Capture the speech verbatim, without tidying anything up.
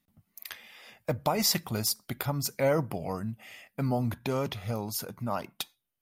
A bicyclist becomes airborne among dirt hills at night.